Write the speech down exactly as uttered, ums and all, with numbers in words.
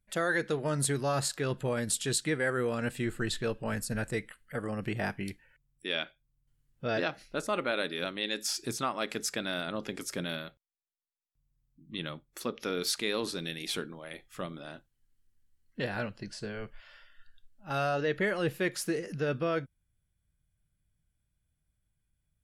Target the ones who lost skill points. Just give everyone a few free skill points, and I think everyone will be happy. Yeah. But yeah, that's not a bad idea. I mean, it's it's not like it's gonna. I don't think it's gonna, you know, flip the scales in any certain way from that. Yeah, I don't think so. Uh, they apparently fixed the the bug